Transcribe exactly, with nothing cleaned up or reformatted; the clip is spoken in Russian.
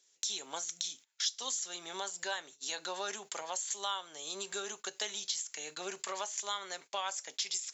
Какие мозги? Что своими мозгами? Я говорю православная, я не говорю католическая, я говорю православная Пасха через